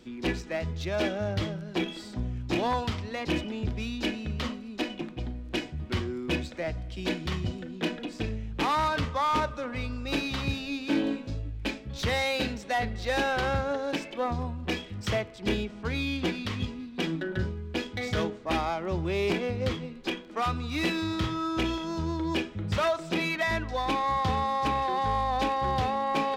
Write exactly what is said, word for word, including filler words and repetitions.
dreams that just won't let me be, blues that keeps on bothering me, chains that just won't set me free, so far away from you, so sweet and warm.